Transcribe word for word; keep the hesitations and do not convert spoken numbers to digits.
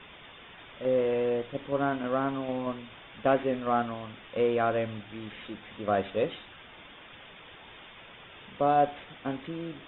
uh, Temporan run on doesn't run on A R M v six devices, but until